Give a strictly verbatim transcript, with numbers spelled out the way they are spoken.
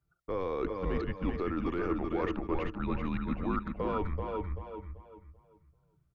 Uh, it makes me feel better that I haven't watched a bunch of really, really good work. Um,